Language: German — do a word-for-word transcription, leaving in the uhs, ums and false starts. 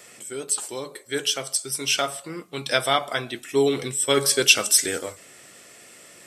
Würzburg Wirtschaftswissenschaften und erwarb ein Diplom in Volkswirtschaftslehre.